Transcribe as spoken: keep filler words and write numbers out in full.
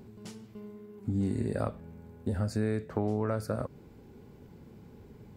ये आप यहाँ से थोड़ा सा